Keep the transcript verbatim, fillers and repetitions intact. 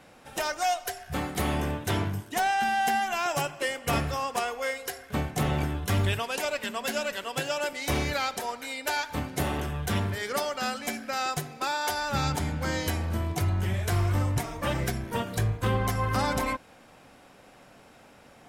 Que no me llore, que no me llore, que no me llore, mira, monina, negrona linda, mala mi güey.